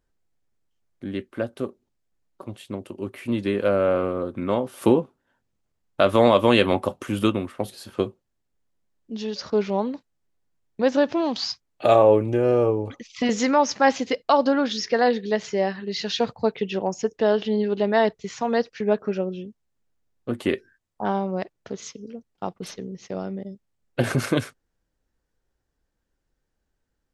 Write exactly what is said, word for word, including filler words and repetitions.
Les plateaux continentaux, aucune idée. Euh, non, faux. Avant, avant, il y avait encore plus d'eau, donc je pense que c'est faux. Je vais te rejoindre. Mauvaise réponse. Oh no. Ces immenses masses étaient hors de l'eau jusqu'à l'âge glaciaire. Les chercheurs croient que durant cette période, le niveau de la mer était cent mètres plus bas qu'aujourd'hui. Ok. Ah ouais, possible. Enfin, possible, c'est vrai, mais...